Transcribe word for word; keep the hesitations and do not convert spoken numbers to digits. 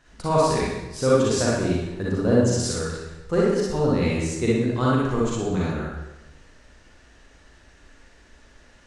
Tossing, So Giuseppe, and the Lenz played this Polonaise in an unapproachable manner.